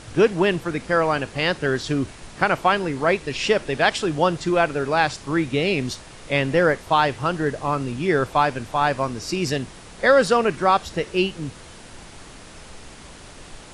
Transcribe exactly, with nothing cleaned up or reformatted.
Good win for the Carolina Panthers, who kind of finally right the ship. They've actually won two out of their last three games, and they're at five hundred on the year, five and five on the season. Arizona drops to eight and